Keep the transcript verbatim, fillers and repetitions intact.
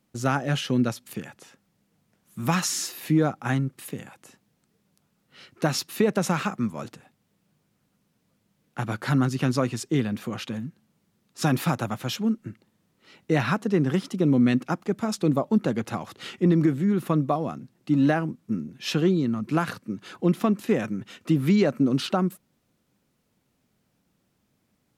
sah er schon das Pferd. Was für ein Pferd! Das Pferd, das er haben wollte. Aber kann man sich ein solches Elend vorstellen? Sein Vater war verschwunden. Er hatte den richtigen Moment abgepasst und war untergetaucht in dem Gewühl von Bauern, die lärmten, schrien und lachten, und von Pferden, die wieherten und stampften.